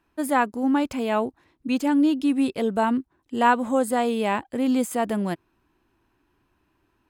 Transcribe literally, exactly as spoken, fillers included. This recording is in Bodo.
नैरोजा गु मायथाइयाव बिथांनि गिबि एल्बाम लाभ हो जाएआ रिलिज जादोंमोन।